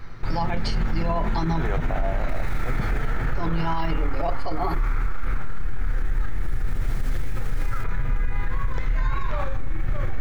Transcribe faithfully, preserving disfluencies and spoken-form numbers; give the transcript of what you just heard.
Kızlar çitliyor, anam konuya ayrılıyor falan.